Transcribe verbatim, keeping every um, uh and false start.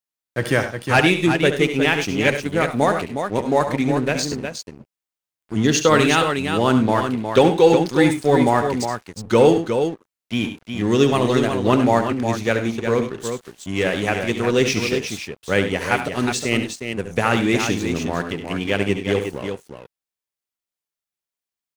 Heck yeah. Heck yeah. How do you do it by taking action? You got to figure out marketing. What market do you invest in? When you're starting out, one market. Don't go three, four markets. Go, go deep. You really want to learn that one market because you got to meet the brokers. Yeah, you have to get the relationships, right? You have to understand the valuations in the market, and you got to get deal flow.